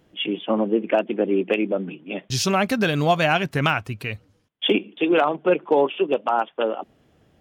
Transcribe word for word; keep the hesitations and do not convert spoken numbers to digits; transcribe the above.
ci sono dedicati per i, per i bambini. Eh. Ci sono anche delle nuove aree tematiche. Sì, seguirà un percorso che basta